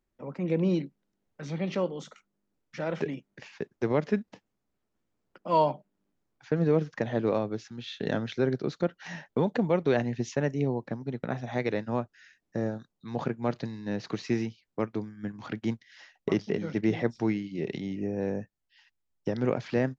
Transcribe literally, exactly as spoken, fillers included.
هو كان جميل، بس ما كانش واخد اوسكار، مش عارف ليه. ديبارتد. اه. فيلم ديبارتد كان حلو اه، بس مش يعني مش لدرجة اوسكار. ممكن برضو يعني في السنة دي هو كان ممكن يكون احسن حاجة، لان هو آه، مخرج مارتن سكورسيزي برضو من المخرجين مارتن اللي اللي سكورسيزي. بيحبوا ي... ي... يعملوا افلام